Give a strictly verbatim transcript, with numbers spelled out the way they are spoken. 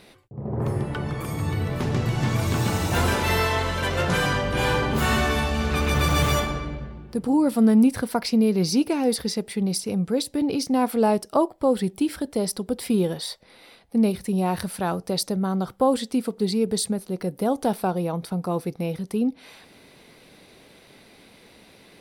De broer van de niet-gevaccineerde ziekenhuisreceptioniste in Brisbane is naar verluidt ook positief getest op het virus. De negentienjarige vrouw testte maandag positief op de zeer besmettelijke Delta-variant van covid negentien.